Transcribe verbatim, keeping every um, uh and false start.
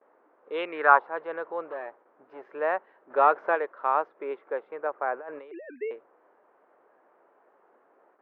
ये निराशाजनक होंदा है जिसलै गाह्क साढ़े खास पेशकशें दा फायदा नेईं लैंदे।